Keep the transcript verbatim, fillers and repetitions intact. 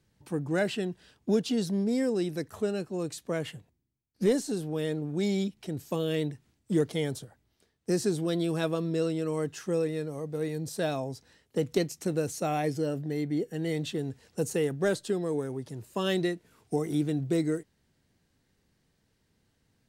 progression, which is merely the clinical expression. This is when we can find your cancer. This is when you have a million or a trillion or a billion cells that gets to the size of maybe an inch in, let's say, a breast tumor where we can find it, or even bigger.